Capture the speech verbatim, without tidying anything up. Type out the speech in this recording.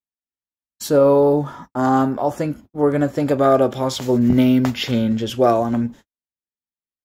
So, um, I'll think we're gonna think about a possible name change as well, and I'm